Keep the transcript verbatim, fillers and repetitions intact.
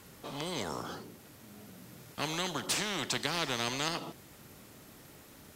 more. I'm number two to God, and I'm not